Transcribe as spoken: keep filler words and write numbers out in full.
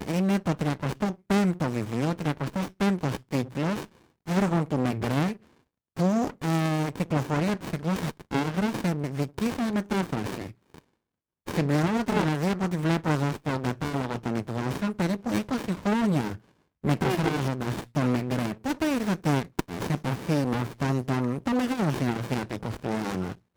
είναι το τριακοστό πέμπτο βιβλίο, τριακοστός πέμπτος τίτλος έργων του Μεγκρέ, που ε, κυκλοφορεί από τις εκδόσεις Ήγρα σε δική σας μετάφραση. Συμπληρώνεται δηλαδή, από ό,τι βλέπω εδώ στον κατάλογο των εκδόσεων, περίπου είκοσι χρόνια μεταφράζοντας τον Μεγκρέ. Πότε ήρθατε σε επαφή με αυτόν τον, τον μεγάλο συγγραφέα του εικοστού αιώνα?